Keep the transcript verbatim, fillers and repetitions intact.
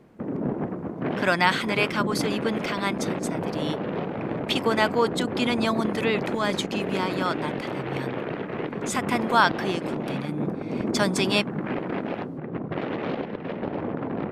그러나 하늘의 갑옷을 입은 강한 천사들이 피곤하고 쫓기는 영혼들을 도와주기 위하여 나타나면 사탄과 그의 군대는 전쟁에